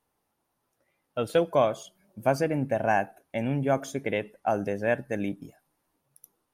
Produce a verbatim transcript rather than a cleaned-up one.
El seu cos va ser enterrat en un lloc secret al desert de Líbia.